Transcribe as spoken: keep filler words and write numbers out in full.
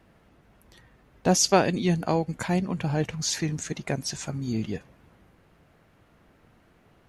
Das war in ihren Augen kein Unterhaltungsfilm für die ganze Familie.